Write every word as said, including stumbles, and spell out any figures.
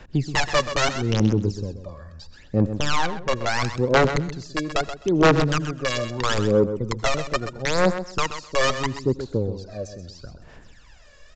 He sat brightly under the said bars, and found his eyes were open to see that there was an underground railroad for the benefit of all such starving sick souls as himself.